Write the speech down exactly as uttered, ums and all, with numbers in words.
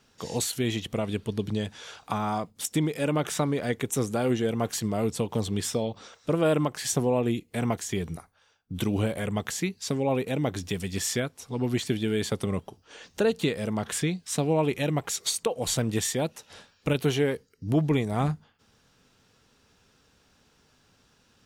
osviežiť pravdepodobne. A s tými Air Maxami, aj keď sa zdajú, že Air Maxi majú celkom zmysel, prvé Air Maxi sa volali Air Max jeden. Druhé Air Maxi sa volali Air Max deväťdesiat, lebo vyšli v deväťdesiatom roku. Tretie Air Maxi sa volali Air Max stoosemdesiat, pretože bublina